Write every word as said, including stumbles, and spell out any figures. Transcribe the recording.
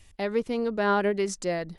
Everything about it is dead.